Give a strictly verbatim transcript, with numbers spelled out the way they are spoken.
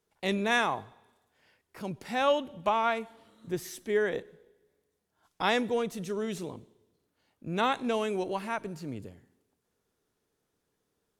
And now, compelled by the Spirit, I am going to Jerusalem, not knowing what will happen to me there.